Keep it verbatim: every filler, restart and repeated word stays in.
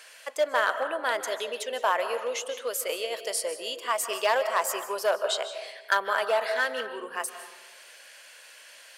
حد معقول و منطقی میتونه برای رشد و توسعه اقتصادی تسهیلگر و تاثیرگذار باشه. اما اگر همین گروه هست